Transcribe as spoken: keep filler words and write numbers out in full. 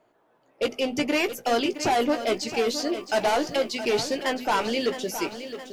It integrates early childhood education, adult education and family literacy.